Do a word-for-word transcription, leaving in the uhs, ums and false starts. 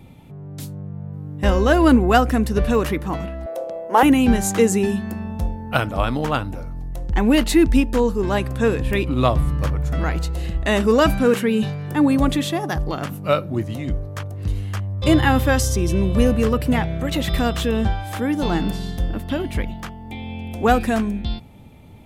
Hello and welcome to the Poetry Pod. My name is Izzy. And I'm Orlando. And we're two people who like poetry. Love poetry. Right. Uh, who love poetry, and we want to share that love. Uh, with you. In our first season, we'll be looking at British culture through the lens of poetry. Welcome